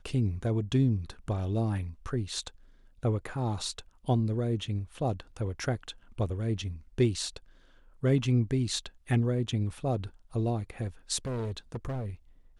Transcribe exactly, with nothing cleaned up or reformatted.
king. They were doomed by a lying priest. They were cast on the raging flood. They were tracked by the raging beast. Raging beast and raging flood alike have spared the prey.